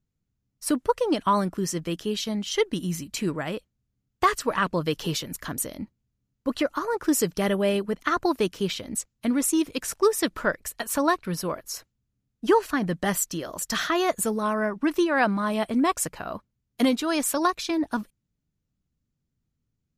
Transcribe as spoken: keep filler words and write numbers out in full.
So booking an all-inclusive vacation should be easy too, right? That's where Apple Vacations comes in. Book your all-inclusive getaway with Apple Vacations and receive exclusive perks at select resorts. You'll find the best deals to Hyatt, Zilara, Riviera Maya in Mexico and enjoy a selection of